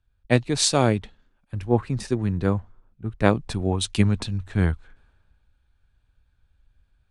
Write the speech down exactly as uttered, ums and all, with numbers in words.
Edgar sighed, and walking to the window, looked out towards Gimmerton Kirk.